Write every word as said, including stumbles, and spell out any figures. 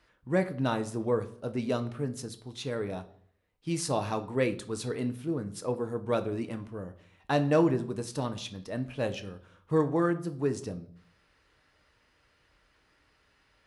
recognized the worth of the young Princess Pulcheria. He saw how great was her influence over her brother the Emperor, and noted with astonishment and pleasure her words of wisdom.